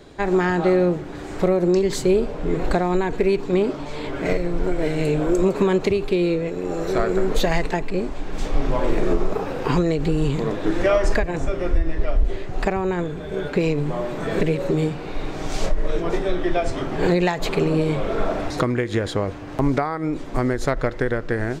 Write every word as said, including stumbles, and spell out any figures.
महादेवपुर मिल से कोरोना पीड़ित में मुख्यमंत्री के सहायता के हमने दिए हैं। कोरोना के पीड़ित में इलाज के लिए। कमलेश जायसवाल। हम दान हमेशा करते रहते हैं।